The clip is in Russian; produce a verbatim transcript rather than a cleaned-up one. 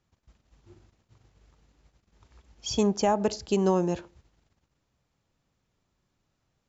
сентябрьский номер